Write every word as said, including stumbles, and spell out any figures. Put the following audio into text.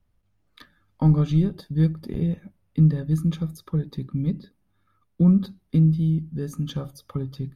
Engagiert wirkte er in der Wissenschaftspolitik mit und in die Wissenschaftspolitik.